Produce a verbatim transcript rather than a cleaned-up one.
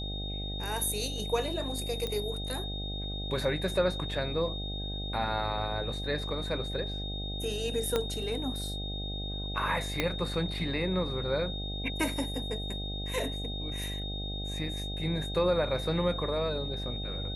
Ah, sí. ¿Y cuál es la música que te gusta? Pues ahorita estaba escuchando a Los Tres, ¿conoces a Los Tres? Sí, pues son chilenos. Ah, es cierto, son chilenos, ¿verdad? Uy, sí, es- tienes toda la razón, no me acordaba de dónde son, la verdad.